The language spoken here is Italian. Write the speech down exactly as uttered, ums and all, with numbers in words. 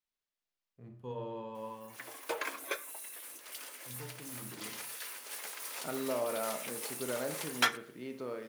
un po'... un po' più duro. Allora, eh, sicuramente il mio preferito è